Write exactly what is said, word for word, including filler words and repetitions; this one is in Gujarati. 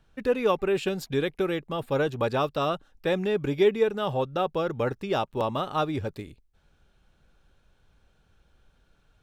મિલિટરી ઓપરેશન્સ ડિરેક્ટોરેટમાં ફરજ બજાવતા તેમને બ્રિગેડિયરના હોદ્દા પર બઢતી આપવામાં આવી હતી.